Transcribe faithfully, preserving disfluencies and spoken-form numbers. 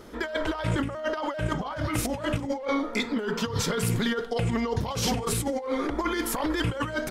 Dead like the murder when the Bible foretold. It make your chest plate open up and show soul. Bullet from the Beretta.